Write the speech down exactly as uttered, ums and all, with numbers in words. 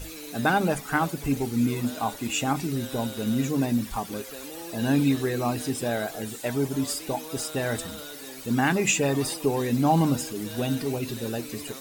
A man left crowds of people bemused after he shouted his dog's unusual name in public and only realized his error as everybody stopped to stare at him. The man who shared his story anonymously went away to the Lake District